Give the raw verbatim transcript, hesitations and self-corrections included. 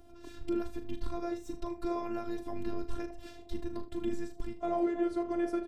de la fête du travail, c'est encore la réforme des retraites qui était dans tous les esprits. Alors oui, bien sûr qu'on est satisfait.